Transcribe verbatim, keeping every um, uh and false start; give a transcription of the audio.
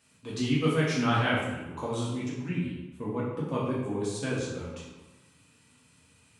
The deep affection I have for you causes me to grieve for what the public voice says about you.